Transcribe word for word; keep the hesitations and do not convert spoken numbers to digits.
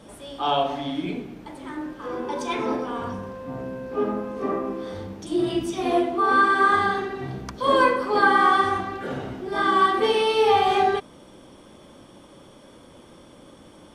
C. A V. A temper. A temper. Dites-moi pourquoi la vie est